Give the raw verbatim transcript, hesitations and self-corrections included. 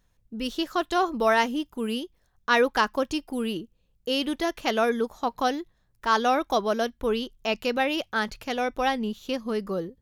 বিশেষতঃ বৰাহী কুৰি আৰু কাকতি কুৰি এই দুটা খেলৰ লোকসকল কালৰ কবলত পৰি একেবাৰেই আঠখেলৰ পৰা নিঃশেষ হৈ গল।